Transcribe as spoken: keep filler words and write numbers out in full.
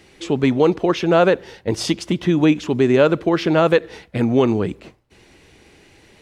will be one portion of it, and sixty-two weeks will be the other portion of it, and one week.